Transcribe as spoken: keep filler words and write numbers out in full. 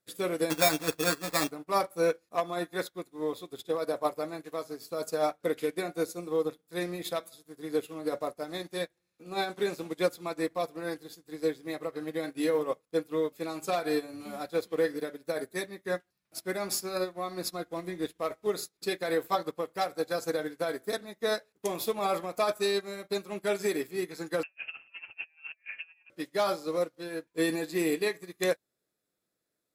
Mișterul de îndeamnă nu s-a întâmplat, a mai crescut cu o sută și ceva de apartamente față de situația precedentă, sunt vreo trei mii șapte sute treizeci și unu de apartamente. Noi am prins în buget suma de patru milioane trei sute treizeci de mii, aproape milioane de euro pentru finanțare în acest proiect de reabilitare termică. Sperăm să oamenii să mai convingă și parcurs. Cei care fac după carte această reabilitare termică consumă la jumătate pentru încălzire, fie că se încălzește pe gaz, ori pe energie electrică.